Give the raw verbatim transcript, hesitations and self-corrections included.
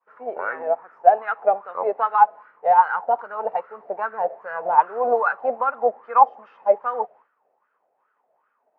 في يعني هتسالني اكرم توفيق طبعا يعني اعتقد هو اللي هيكون في جبهه معلول، واكيد برضو كيروش مش هيفوت